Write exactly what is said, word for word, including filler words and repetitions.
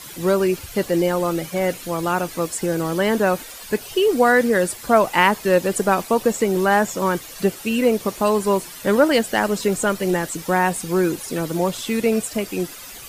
really hit the nail on the head for a lot of folks here in Orlando. The key word here is proactive. It's about focusing less on defeating proposals and really establishing something that's grassroots. You know, the more shootings taking